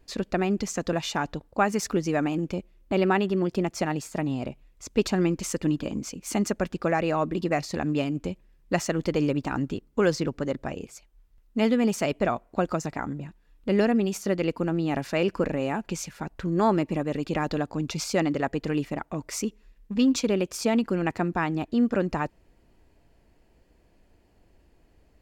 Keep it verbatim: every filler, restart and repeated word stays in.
sfruttamento è stato lasciato quasi esclusivamente nelle mani di multinazionali straniere, specialmente statunitensi, senza particolari obblighi verso l'ambiente, la salute degli abitanti o lo sviluppo del paese. Nel duemilasei però qualcosa cambia. L'allora ministro dell'economia Rafael Correa, che si è fatto un nome per aver ritirato la concessione della petrolifera Oxy, vince le elezioni con una campagna improntata